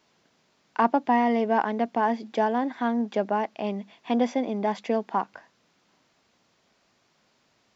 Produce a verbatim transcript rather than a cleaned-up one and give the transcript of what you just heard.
Upper Paya Lebar Underpass Jalan Hang Jebat and Henderson Industrial Park